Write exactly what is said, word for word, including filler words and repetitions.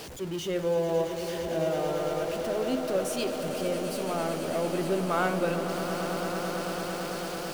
Ti dicevo, eh, che ti avevo detto, sì, perché insomma avevo preso il mango, ero